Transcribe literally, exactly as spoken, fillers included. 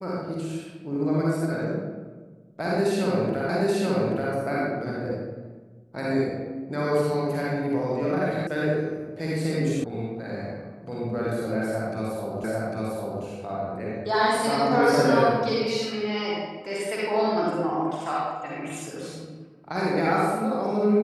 Bak hiç uygulamak istemedim. Ben de şey oldu, ben de şey oldu biraz ben böyle hani ne olursa ol kendin gibi ol diyorlar ya. Böyle pek şey düşündüm, e, bunu böyle söylersem nasıl olur, desem nasıl olur falan diye. Yani senin Tam böyle personal gelişimine destek olmadı mı o kitap demek istiyorsun? aynen ya aslında onu